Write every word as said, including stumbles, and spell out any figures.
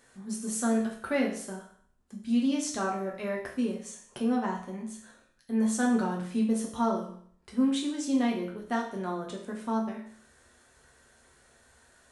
was the son of Creusa, the beauteous daughter of Heraclius, king of Athens, and the sun god Phoebus Apollo, to whom she was united without the knowledge of her father.